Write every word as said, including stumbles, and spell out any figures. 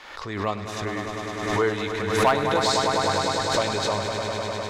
Quickly run through where you can find us. Find us on